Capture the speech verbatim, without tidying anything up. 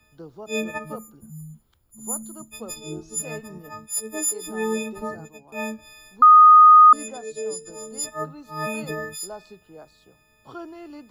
de votre peuple. Votre peuple saigne et est dans le désarroi. Vous avez l'obligation de décrisper la situation. Prenez les